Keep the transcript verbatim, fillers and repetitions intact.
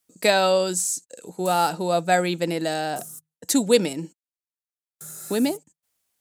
girls who are who are very vanilla, two women, women,